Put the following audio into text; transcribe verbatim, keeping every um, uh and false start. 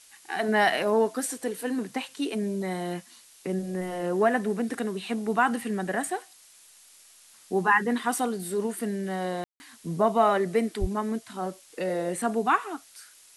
انا هو قصة الفيلم بتحكي ان ان ولد وبنت كانوا بيحبوا بعض في المدرسة، وبعدين حصلت ظروف ان بابا البنت ومامتها آه، سابوا بعض،